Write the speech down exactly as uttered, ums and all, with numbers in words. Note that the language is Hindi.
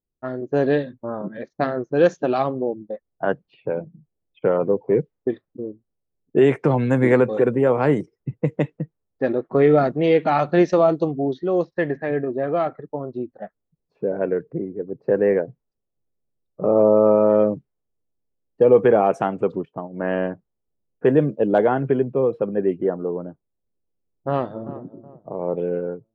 आंसर है, हाँ इसका आंसर है सलाम बॉम्बे। अच्छा, चलो फिर। बिल्कुल। एक तो हमने भी गलत बिल्कुल। कर दिया भाई। चलो कोई बात नहीं, एक आखिरी सवाल तुम पूछ लो, उससे डिसाइड हो जाएगा आखिर कौन जीत रहा चलो ठीक है, फिर चलेगा। अ, चलो फिर आसान से पूछता हूँ मैं। फिल्म लगान फिल्म तो सबने देखी है हम लोगों ने। है। हाँ हाँ हाँ। और